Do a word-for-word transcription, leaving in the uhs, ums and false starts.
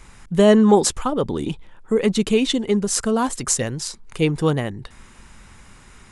then most probably her education in the scholastic sense came to an end.